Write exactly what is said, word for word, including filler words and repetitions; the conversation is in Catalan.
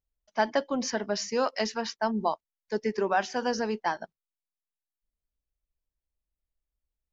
L'estat de conservació és bastant bo, tot i trobar-se deshabitada.